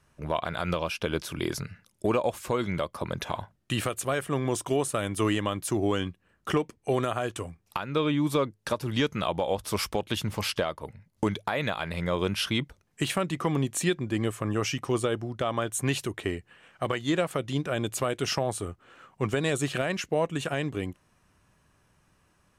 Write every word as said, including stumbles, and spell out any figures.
war an anderer Stelle zu lesen. Oder auch folgender Kommentar. Die Verzweiflung muss groß sein, so jemand zu holen. Club ohne Haltung. Andere User gratulierten aber auch zur sportlichen Verstärkung. Und eine Anhängerin schrieb: Ich fand die kommunizierten Dinge von Yoshiko Saibu damals nicht okay. Aber jeder verdient eine zweite Chance. Und wenn er sich rein sportlich einbringt,